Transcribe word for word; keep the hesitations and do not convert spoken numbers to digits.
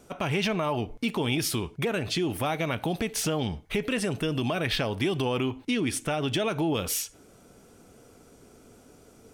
etapa regional e, com isso, garantiu vaga na competição, representando Marechal Deodoro e o estado de Alagoas.